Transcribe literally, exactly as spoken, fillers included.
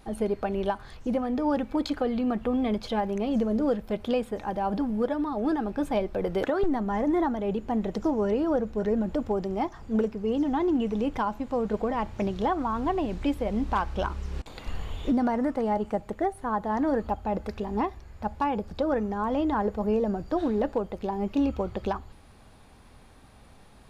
சரி பண்ணிடலாம். இது வந்து ஒரு பூச்சிக்கொல்லி மட்டும்னு நினச்சிடாதீங்க, இது வந்து ஒரு ஃபெர்டிலைசர், அதாவது உரமாகவும் நமக்கு செயல்படுது. அப்புறம் இந்த மருந்து நம்ம ரெடி பண்ணுறதுக்கு ஒரே ஒரு பொருள் மட்டும் போதுங்க. உங்களுக்கு வேணும்னா நீங்கள் இதுலேயே காஃபி பவுடர் கூட ஆட் பண்ணிக்கலாம். வாங்க நான் எப்படி செய்யணும்னு பார்க்கலாம். இந்த மருந்து தயாரிக்கிறதுக்கு சாதாரண ஒரு டப்பா எடுத்துக்கலாங்க. டப்பா எடுத்துகிட்டு ஒரு நாலே நாலு புகையில மட்டும் உள்ளே போட்டுக்கலாங்க, கிள்ளி போட்டுக்கலாம்.